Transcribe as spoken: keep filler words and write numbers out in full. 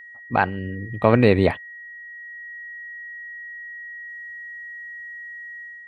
Bạn có vấn đề gì à?